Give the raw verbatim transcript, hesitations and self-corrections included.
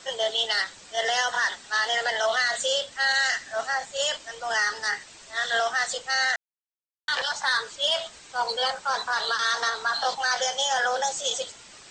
ขึ้นเดือนนี้นะเดือนแล้วผ่านมาเนี่ยมันโลห้าสิบห้าโลห้าสิบมันโบราณนะนะมันโลห้าสิบห้าโลสามสิบสองเดือนก่อนผ่านมานะมาตกมาเดือนนี้โลหนึ่งสี่สิบ